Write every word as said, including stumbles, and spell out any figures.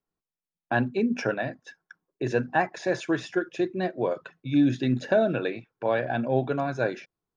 An intranet is an access-restricted network used internally by an organization.